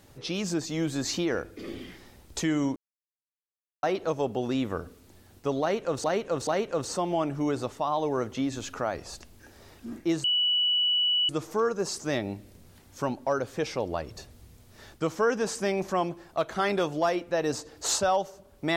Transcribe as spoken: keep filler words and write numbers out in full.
Jesus uses here to light of a believer, the light of light of light of someone who is a follower of Jesus Christ, is the furthest thing from artificial light. The furthest thing from a kind of light that is self